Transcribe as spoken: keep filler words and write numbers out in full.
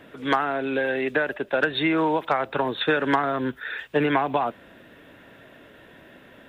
مع إدارة الترجي ووقع ترانسفير مع يعني مع بعض.